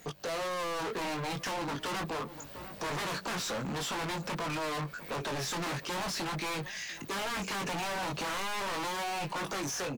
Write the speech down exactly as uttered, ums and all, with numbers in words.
estado eh, ministro de Agricultura por, por varias cosas, no solamente por la, la autorización de las quemas, sino que era el que tenía que dar la ley corta de incendio.